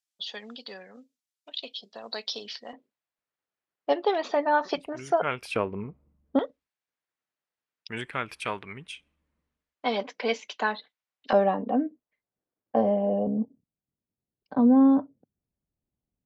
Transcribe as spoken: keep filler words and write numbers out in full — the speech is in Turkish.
Çalışıyorum, gidiyorum. O şekilde, o da keyifli. Hem de mesela Hiç fitness'ı müzik aleti çaldın mı? Hı? Müzik aleti çaldın mı hiç? Evet, klasik gitar öğrendim. Emm, ama